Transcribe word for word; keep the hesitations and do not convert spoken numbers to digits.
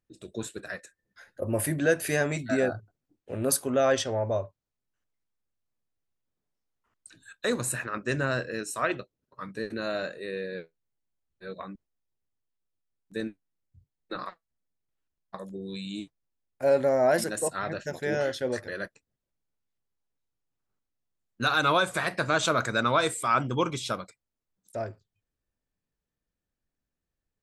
الطقوس بتاعتها. طب ما في بلاد فيها مية ديانة آه، والناس كلها عايشة مع بعض. ايوه بس احنا عندنا آه، صعايده، وعندنا آه، وعندنا عربويين، انا عايزك ناس تقف في قاعده في حتة فيها مطروح واخد شبكة. بالك. لا انا واقف في حته فيها شبكه، ده انا واقف عند برج الشبكه. طيب.